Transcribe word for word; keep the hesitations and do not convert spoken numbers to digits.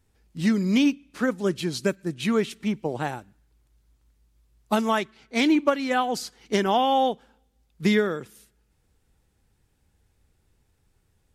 unique privileges that the Jewish people had. Unlike anybody else in all the earth.